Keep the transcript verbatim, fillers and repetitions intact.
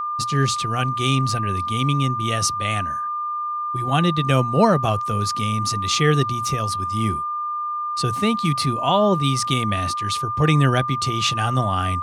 to run games under the Gaming N B S banner. We wanted to know more about those games and to share the details with you. So thank you to all these game masters for putting their reputation on the line